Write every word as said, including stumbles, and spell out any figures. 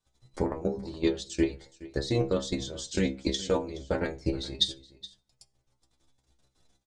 For a multi-year streak, the single-season streak is shown in parentheses.